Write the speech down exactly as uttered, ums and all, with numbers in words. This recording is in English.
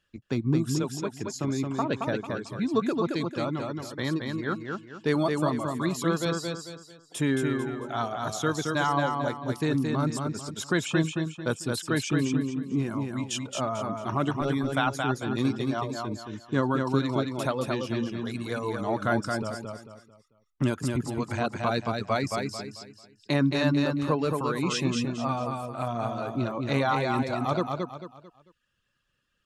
They move so quick in so many product categories. If you look at what they've done over the span of a year, they went from a free service to uh, a service now, like within months with a subscription. That subscription, you know, reached uh, one hundred million faster than anything else. And, you know, we're including like television and radio and all kinds of stuff. You know, because people would have had to buy devices. And then the proliferation of, uh, you know, A I into other